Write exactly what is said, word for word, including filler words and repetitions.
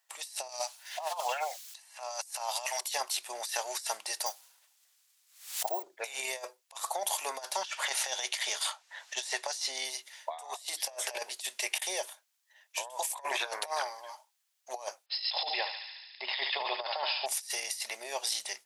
plus ça, ah ouais. ça, ça ralentit un petit peu mon cerveau, ça me détend. Cool. Et euh, par contre, le matin, je préfère écrire. Je sais pas si wow. toi aussi t'as, t'as l'habitude d'écrire. Je oh, trouve que le matin, euh, ouais, c'est trop bien. L'écriture le matin, je trouve que c'est, c'est les meilleures idées.